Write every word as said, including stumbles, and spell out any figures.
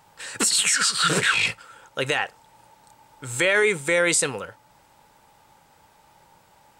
Like that. Very, very similar.